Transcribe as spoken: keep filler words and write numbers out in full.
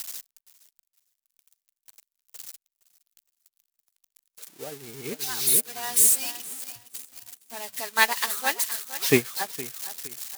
Una frase para calmar a Ajol. Sí, sí, sí.